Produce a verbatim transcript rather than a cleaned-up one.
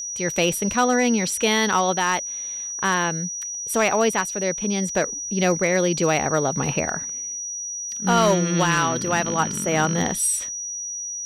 your face and coloring, your skin, all of that. Um, so I always ask for their opinions, but, you know, rarely do I ever love my hair. Oh, wow. Do I have a lot to say on this?